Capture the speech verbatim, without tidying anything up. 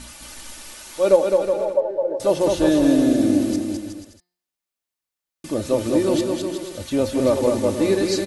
Bueno, dos dos en Estados Unidos. Las Chivas fueron a jugar con Tigres.